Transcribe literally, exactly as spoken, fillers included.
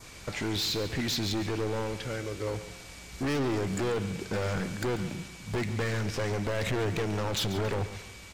Mattress uh, pieces he did a long time ago. Really a good, uh, good big band thing. And back here again, Nelson Riddle.